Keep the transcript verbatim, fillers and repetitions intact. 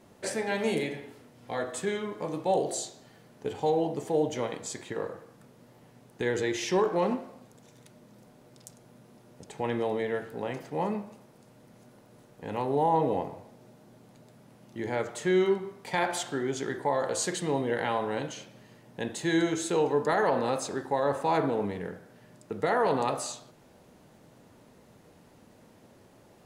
Next thing I need are two of the bolts that hold the fold joint secure. There's a short one, a twenty millimeter length one, and a long one. You have two cap screws that require a six millimeter Allen wrench and two silver barrel nuts that require a five millimeter. The barrel nuts